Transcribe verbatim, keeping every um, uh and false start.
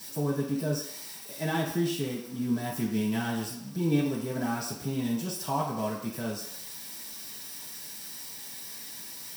with it, because, and I appreciate you, Matthew, being on, just being able to give an honest opinion and just talk about it, because